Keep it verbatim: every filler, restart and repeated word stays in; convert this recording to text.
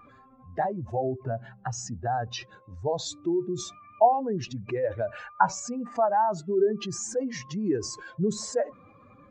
Dai volta à cidade, vós todos homens de guerra, assim farás durante seis dias, no sétimo